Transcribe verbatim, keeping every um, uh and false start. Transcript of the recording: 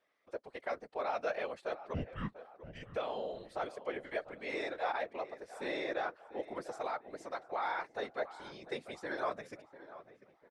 Até porque cada temporada é uma história própria. Então, sabe, você pode viver a primeira, aí pular pra terceira, ou começar, sei lá, começar da quarta, ir pra quinta, enfim, você vê, não, tem que ser aqui.